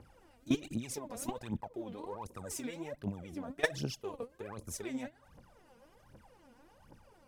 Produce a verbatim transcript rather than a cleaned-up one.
И если мы посмотрим по поводу роста населения, то мы видим опять же, что прирост населения